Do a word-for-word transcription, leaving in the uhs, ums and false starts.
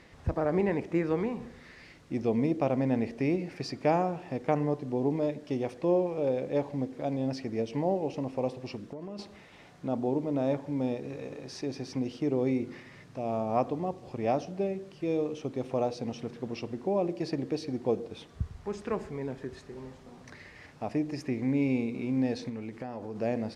Θα παραμείνει ανοιχτή η δομή? Η δομή παραμένει ανοιχτή. Φυσικά ε, κάνουμε ό,τι μπορούμε και γι' αυτό ε, έχουμε κάνει ένα σχεδιασμό όσον αφορά στο προσωπικό μας, να μπορούμε να έχουμε ε, σε, σε συνεχή ροή τα άτομα που χρειάζονται και σε ό,τι αφορά σε νοσηλευτικό προσωπικό, αλλά και σε λοιπές ειδικότητες. Πόσοι τρόφιμοι είναι αυτή τη στιγμή? Αυτή τη στιγμή είναι συνολικά ογδόντα ένα